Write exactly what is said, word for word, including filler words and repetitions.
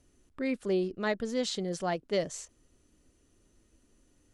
Briefly, my position is like this.